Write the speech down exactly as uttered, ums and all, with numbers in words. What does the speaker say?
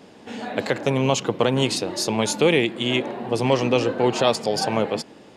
как-то немножко проникся самой историей и, возможно, даже поучаствовал в самой постановке.